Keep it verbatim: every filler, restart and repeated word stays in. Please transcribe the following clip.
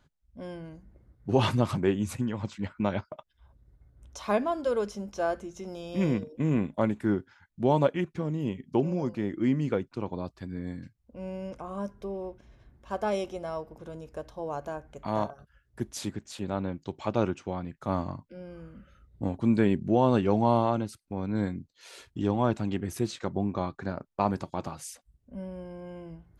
음. 모아나가 내 인생 영화 중에 하나야. 잘 만들어 진짜 응, 디즈니. 응. 아니 그 모아나 일 편이 너무 음. 이게 의미가 있더라고 나한테는. 음. 아, 또 바다 얘기 나오고 그러니까 더 아, 와닿았겠다. 그치, 그치. 나는 또 바다를 좋아하니까. 음. 어, 근데 이 모아나 영화 안에서 보면은 이 영화에 담긴 메시지가 뭔가 그냥 마음에 딱 와닿았어. 음.